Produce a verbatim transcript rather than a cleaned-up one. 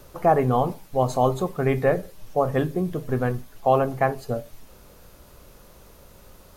Carignan was also credited for helping to prevent colon cancer.